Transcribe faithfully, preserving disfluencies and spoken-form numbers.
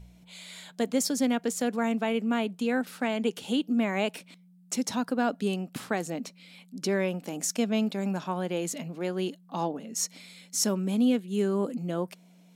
But this was an episode where I invited my dear friend, Kate Merrick, to talk about being present during Thanksgiving, during the holidays, and really always. So many of you know